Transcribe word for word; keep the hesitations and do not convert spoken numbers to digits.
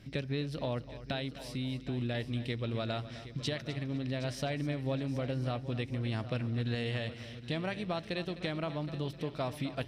Grills और type C to lightning cable वाला Jack देखने को मिल जाएगा। साइड में वॉल्यूम बटन्स आपको देखने को यहाँ पर मिल रहे हैं। कैमरा की बात करें तो कैमरा बम्प दोस्तों काफ़ी